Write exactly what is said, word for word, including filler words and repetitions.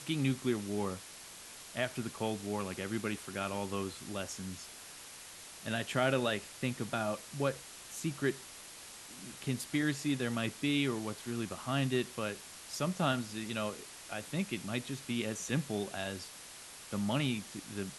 nuclear war after the Cold War. Like, everybody forgot all those lessons. And I try to, like, think about what secret conspiracy there might be or what's really behind it. But sometimes, you know, I think it might just be as simple as the money, the